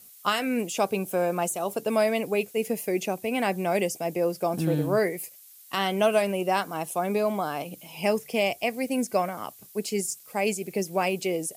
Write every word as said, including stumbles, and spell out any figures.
I'm shopping for myself at the moment weekly for food shopping, and I've noticed my bill's gone through mm. the roof. And not only that, my phone bill, my healthcare, everything's gone up, which is crazy because wages